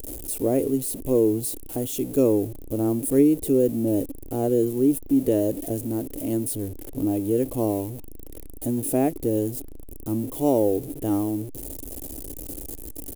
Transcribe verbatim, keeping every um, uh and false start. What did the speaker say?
rightly suppose I should go, but I'm free to admit I'd as lief be dead as not to answer when I get a call, and the fact is, I'm called down